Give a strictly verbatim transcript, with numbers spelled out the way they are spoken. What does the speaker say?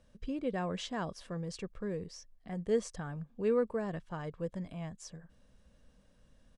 repeated our shouts for Mister Preuss, and this time we were gratified with an answer.